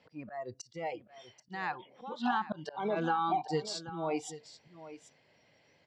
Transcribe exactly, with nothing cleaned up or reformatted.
talking about it today. Now, what happened and how long did noise